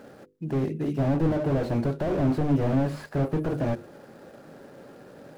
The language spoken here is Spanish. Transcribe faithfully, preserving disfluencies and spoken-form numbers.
de, de, digamos, de la población total, once millones creo que pertenecen